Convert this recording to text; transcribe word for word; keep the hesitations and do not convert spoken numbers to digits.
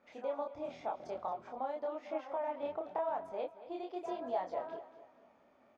শীতের মধ্যে সবচেয়ে কম সময়ে দৌড় শেষ করার রেকর্ডটাও আছে হিদেকি মিয়াজাকি।